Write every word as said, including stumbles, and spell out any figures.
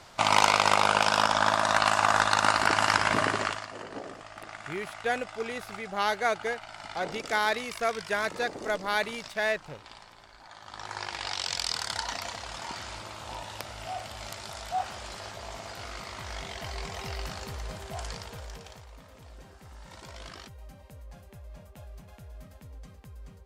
Houston police विभागक अधिकारीसब जाँचक प्रभारी छथि।